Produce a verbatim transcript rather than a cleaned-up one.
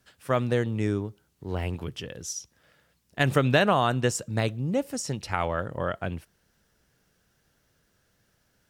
from their new languages. And from then on, this magnificent tower, or un-